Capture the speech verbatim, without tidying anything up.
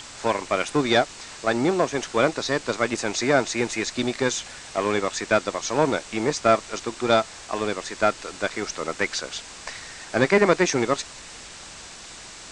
Forn per estudiar, l'any mil nou-cents quaranta-set es va llicenciar en Ciències Químiques a la Universitat de Barcelona i més tard es doctorà a la Universitat de Houston, a Texas. En aquella mateixa universitat